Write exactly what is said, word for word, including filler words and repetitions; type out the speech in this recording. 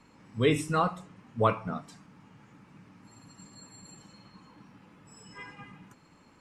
Waste not, want not.